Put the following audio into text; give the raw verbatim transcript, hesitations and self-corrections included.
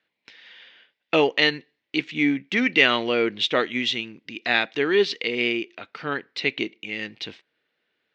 Oh, and if you do download and start using the app, there is a, a current ticket in to